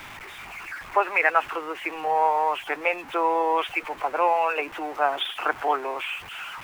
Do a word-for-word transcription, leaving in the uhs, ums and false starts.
Pois mira, nos producimos sementos tipo padrón, leitugas, repolos,